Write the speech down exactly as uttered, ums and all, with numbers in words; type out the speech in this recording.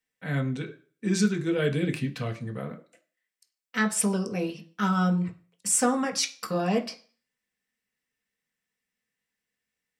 And is it a good idea to keep talking about it? Absolutely. Um, so much good